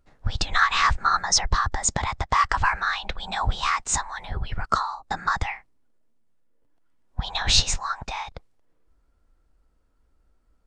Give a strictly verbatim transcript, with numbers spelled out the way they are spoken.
We do not have mamas or papas, but at the back of our mind we know we had someone who we recall the mother. We know she's long dead.